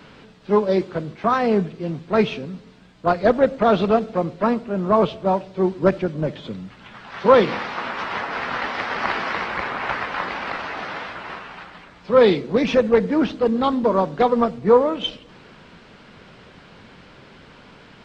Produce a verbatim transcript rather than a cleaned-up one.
through a contrived inflation by every president from Franklin Roosevelt through Richard Nixon. Three. Three, we should reduce the number of government bureaus